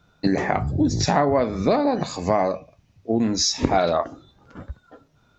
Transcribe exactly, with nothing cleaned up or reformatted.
Lḥeqq ur tettɛawadeḍ ara lexbar ur nṣeḥḥa ara.